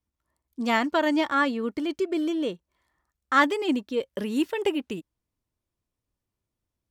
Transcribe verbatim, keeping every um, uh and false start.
ഞാൻ പറഞ്ഞ ആ യൂട്ടിലിറ്റി ബിൽ ഇല്ലേ, അതിന് എനിക്ക് റീഫണ്ട് കിട്ടി.